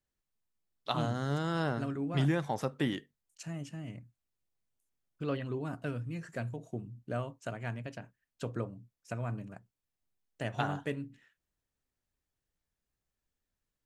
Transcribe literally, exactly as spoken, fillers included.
อ่อืมาเรารู้ว่ามีเรื่องของสติใช่ใช่คือเรายังรู้ว่าเออนี่คือการควบคุมแล้วสถานการณ์นี้ก็จะจบลงสักวันหนึ่งแหละแต่พออ่ามันเป็น